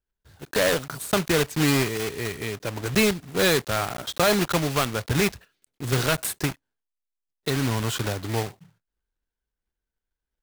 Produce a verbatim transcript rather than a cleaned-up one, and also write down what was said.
שמתי על עצמי את הבגדים ואת השטריימל כמובן והטלית, ורצתי אל מעונו של האדמו"ר.